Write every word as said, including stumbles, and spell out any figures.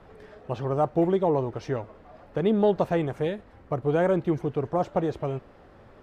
la seguretat pública o l'educació. Tenim molta feina a fer per poder garantir un futur pròsper i esperançador.